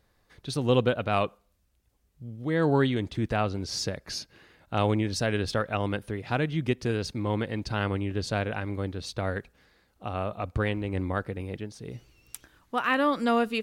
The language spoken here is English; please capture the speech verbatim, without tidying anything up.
just a little bit about where were you in two thousand six uh, when you decided to start Element three? How did you get to this moment in time when you decided I'm going to start uh, a branding and marketing agency? Well, I don't know if you